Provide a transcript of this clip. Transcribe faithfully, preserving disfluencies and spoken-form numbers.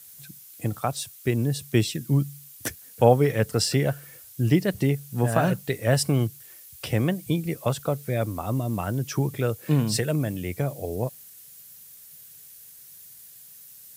en ret spændende special ud, hvor vi adresserer lidt af det, hvorfor ja. at det er sådan, kan man egentlig også godt være meget, meget, meget naturglad, mm. selvom man ligger over